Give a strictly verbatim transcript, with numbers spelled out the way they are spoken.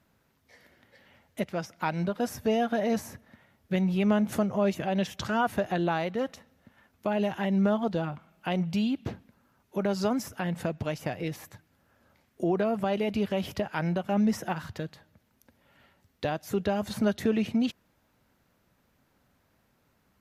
Etwas anderes wäre es, wenn jemand von euch eine Strafe erleidet, weil er ein Mörder, ein Dieb oder sonst ein Verbrecher ist oder weil er die Rechte anderer missachtet. Dazu darf es natürlich nicht